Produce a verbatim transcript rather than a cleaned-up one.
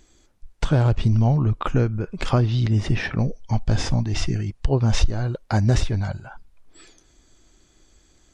Très rapidement, le club gravit les échelons en passant des séries provinciales à nationales.